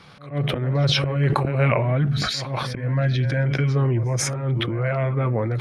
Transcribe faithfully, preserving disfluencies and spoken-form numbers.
کارتن بچه‌های کوه آلپ ساخته مجید انتظامی با سنتور اردوان